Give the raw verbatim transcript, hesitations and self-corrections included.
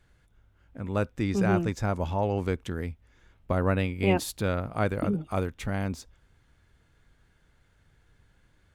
and let these mm-hmm. athletes have a hollow victory by running against yeah. uh, either mm-hmm. other trans